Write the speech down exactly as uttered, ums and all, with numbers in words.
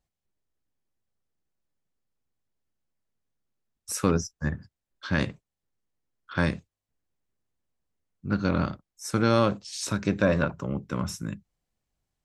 そうですね。はい。はい。だから、それは避けたいなと思ってますね。